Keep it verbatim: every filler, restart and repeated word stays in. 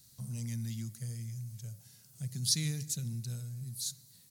happening in the U K, and uh, I can see it, and uh, it's